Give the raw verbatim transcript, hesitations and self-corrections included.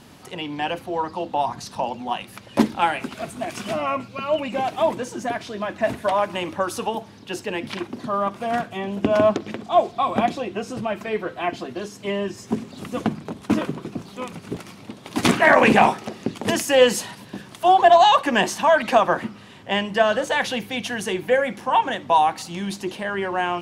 in a metaphorical box called life. All right, what's next? Um, well, we got, oh, this is actually my pet frog named Percival. Just gonna keep her up there. And, uh, oh, oh, actually, this is my favorite. Actually, this is, there we go. This is Full Metal Alchemist hardcover. And uh, this actually features a very prominent box used to carry around